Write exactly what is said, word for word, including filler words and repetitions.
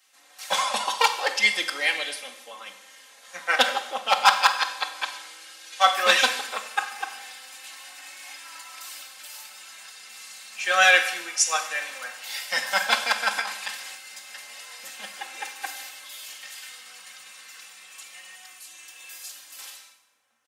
Dude, the grandma just went flying. Population. She only had a few weeks left anyway.